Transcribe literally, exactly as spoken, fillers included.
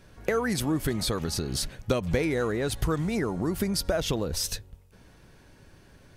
Aries Roofing Services, the Bay Area's premier roofing specialist.